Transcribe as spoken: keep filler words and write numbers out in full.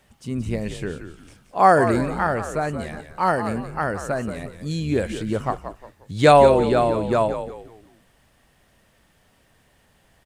今天是二零二三年二零二三年一月十一号，幺幺幺。